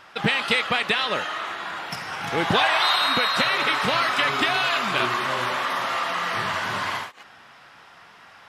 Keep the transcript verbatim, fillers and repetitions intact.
The pancake by Dowler. We play on, but Katie Clark again.